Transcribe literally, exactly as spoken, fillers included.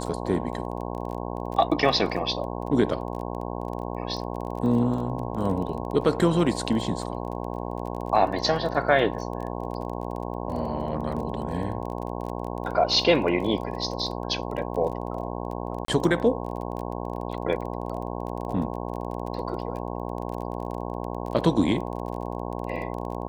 ですか、テレビ局。あ、受けました受けました。受けた。受けました。うーん、なるほど。やっぱり競争率厳しいんですか？あ、めちゃめちゃ高いですね。ああ、なるほどね。なんか試験もユニークでしたし、食レポとか。食レポ？食レポとか。うん。特技はやって。あ、特技？ええ。